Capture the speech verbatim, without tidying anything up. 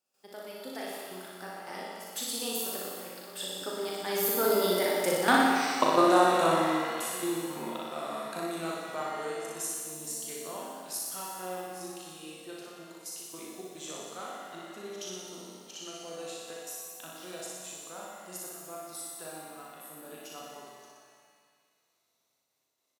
Tutaj jest przeciwieństwo tego projektu poprzedniego, ponieważ ona jest zupełnie nieinteraktywna. Oglądamy tam film Kamila Kubawy z Wysypińskiego, sprawę muzyki Piotra Bukowskiego i Kuby Ziołka. A na tym jeszcze, jeszcze nakłada się tekst Andrzeja Stasiuka. To jest taka bardzo subtelna, efemeryczna podróż.